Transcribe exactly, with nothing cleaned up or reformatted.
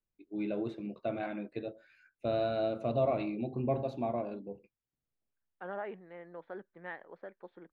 ويلوثوا المجتمع يعني وكده. ف... فده رأيي، ممكن برضه اسمع رأيك برضه. انا رايي ان إن وسائل الاجتماع وسائل التواصل